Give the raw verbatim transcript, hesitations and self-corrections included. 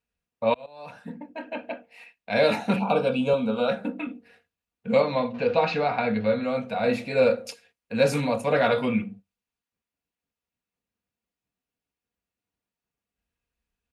اه. ايوه. الحركه دي جامده بقى. اللي هو ما بتقطعش بقى حاجه، فاهم؟ لو انت عايش كده لازم اتفرج على كله.